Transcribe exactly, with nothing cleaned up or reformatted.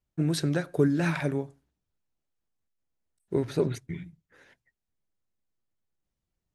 الموسم ده كلها حلوة. وبص- بص-